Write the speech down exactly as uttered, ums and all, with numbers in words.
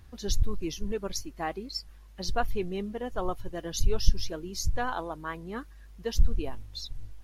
Durant els estudis universitaris es va fer membre de la Federació Socialista Alemanya d'Estudiants.